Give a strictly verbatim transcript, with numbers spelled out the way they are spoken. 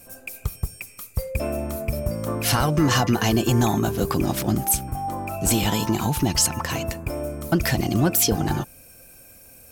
Farben haben eine enorme Wirkung auf uns. Sie erregen Aufmerksamkeit und können Emotionen